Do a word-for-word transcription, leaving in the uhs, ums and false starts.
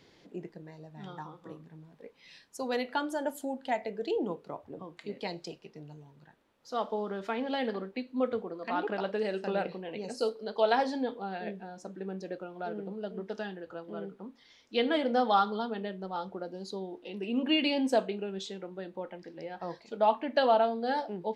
இதுக்கு மேல வேண்டாம் அப்படிங்கிற மாதிரி. So when it comes under food category, no problem. Okay. You can take it in the long run. So அப்போ ஒரு ஃபைனலா எனக்கு ஒரு டிப் மட்டும் கொடுங்க, பார்க்குற எல்லாத்துக்கும் ஹெல்ப்ஃபுல்லா இருக்கும்னு நினைக்கிறேன். ஸோ இந்த கொலாஜன் சப்ளிமெண்ட்ஸ் எடுக்கிறவங்களா இருக்கட்டும் இல்லை குளுட்டத்தாயோன் எடுக்கிறவங்களா இருக்கட்டும், என்ன இருந்தால் வாங்கலாம் என்ன இருந்தால் வாங்கக்கூடாது, ஸோ இந்த இன்க்ரீடியன்ஸ் அப்படிங்கிற விஷயம் ரொம்ப இம்பார்ட்டன்ட் இல்லையா? ஸோ டாக்டர்கிட்ட வரவங்க